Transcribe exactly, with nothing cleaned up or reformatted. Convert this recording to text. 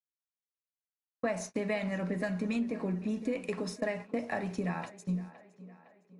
Queste vennero pesantemente colpite e costrette a ritirarsi.